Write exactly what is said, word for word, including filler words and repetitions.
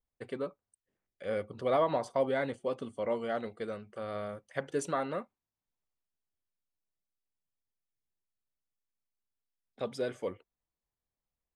كده. آه، كنت بلعبها مع اصحابي يعني في وقت الفراغ يعني وكده. انت تحب تسمع عنها؟ طب زي الفل.